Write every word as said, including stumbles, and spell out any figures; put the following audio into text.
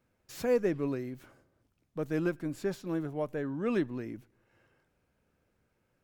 say they believe, but they live consistently with what they really believe,